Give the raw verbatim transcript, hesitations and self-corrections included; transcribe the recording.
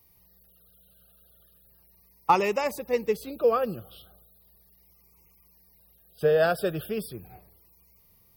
A la edad de setenta y cinco años, se hace difícil